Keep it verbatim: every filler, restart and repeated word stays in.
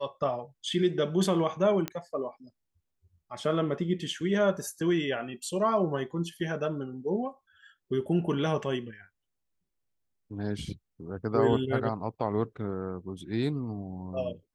تقطعه، تشيل الدبوسة لوحدها والكفة لوحدها، عشان لما تيجي تشويها تستوي يعني بسرعة وما يكونش فيها دم من جوه، ويكون كلها طيبة يعني. ماشي، يبقى كده أول وال حاجة هنقطع الورك جزئين و... آه.